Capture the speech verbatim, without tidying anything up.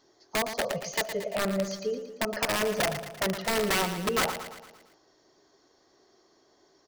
also accepted amnesty from Carranza and turned down Villa.